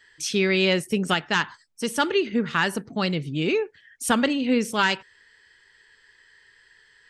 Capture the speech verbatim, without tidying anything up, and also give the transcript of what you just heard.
interiors, things like that. So somebody who has a point of view, somebody who's like,